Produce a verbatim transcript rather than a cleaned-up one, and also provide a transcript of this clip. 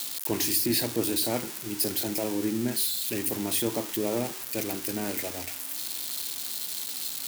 Consisteix a processar, mitjançant algoritmes, la informació capturada per l'antena del radar.